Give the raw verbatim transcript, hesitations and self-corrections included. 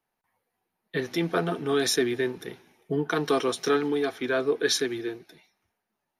El tímpano no es evidente, un canto rostral muy afilado es evidente.